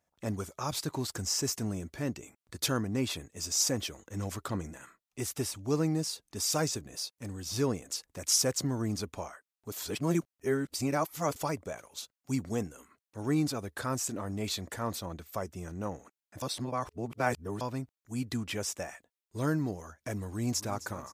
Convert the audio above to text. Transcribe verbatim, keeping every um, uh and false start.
And with obstacles consistently impending, determination is essential in overcoming them. It's this willingness, decisiveness, and resilience that sets Marines apart. With seen out for our fight battles, we win them. Marines are the constant our nation counts on to fight the unknown. And for resolving, we do just that. Learn more at marines dot com.